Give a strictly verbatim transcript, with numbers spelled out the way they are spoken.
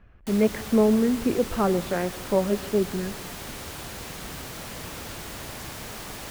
The next moment he apologized for his rudeness.